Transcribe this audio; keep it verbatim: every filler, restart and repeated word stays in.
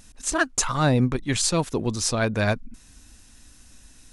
It's not time, but yourself that will decide that.